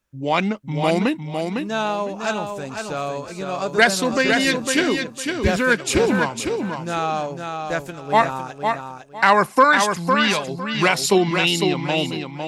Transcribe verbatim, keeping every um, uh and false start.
One, one moment, moment. No, no, I don't think I don't so. Think you know, other WrestleMania, WrestleMania two. two. Is there a two moment? Two moment? No, no, definitely our, not. Our, our first, our first real, real WrestleMania, WrestleMania moment. moment.